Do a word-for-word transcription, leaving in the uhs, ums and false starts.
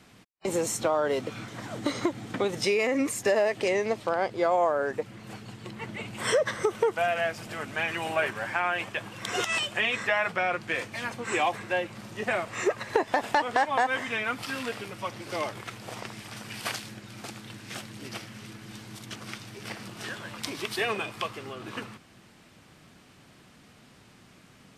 Has started with Jen stuck in the front yard. Badass is doing manual labor. How ain't that? Ain't that about a bitch? Ain't I supposed to be off today? Yeah. Well, come on, every day, and I'm still lifting the fucking car. Get down that fucking load.